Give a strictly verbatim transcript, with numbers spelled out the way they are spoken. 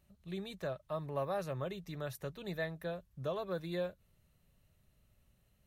limita amb la base marítima estatunidenca de la badia